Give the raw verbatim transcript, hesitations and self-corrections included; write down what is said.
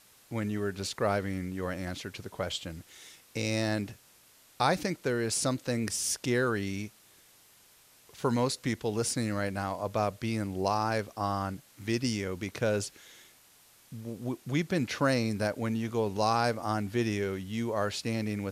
when you were describing your answer to the question. And I think there is something scary for most people listening right now about being live on video, because w- we've been trained that when you go live on video, you are standing with